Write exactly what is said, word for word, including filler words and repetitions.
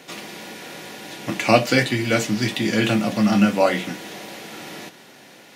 Und tatsächlich lassen sich die Eltern ab und an erweichen.